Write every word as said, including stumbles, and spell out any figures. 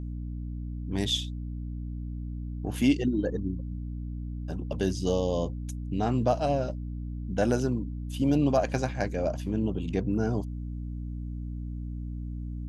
ماشي. وفي ال ال ال- بالظبط. نان بقى، ده لازم في منه بقى كذا حاجة بقى، في منه بالجبنة.